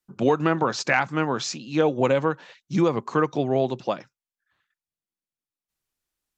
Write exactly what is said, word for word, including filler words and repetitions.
board member, a staff member, a C E O, whatever, you have a critical role to play.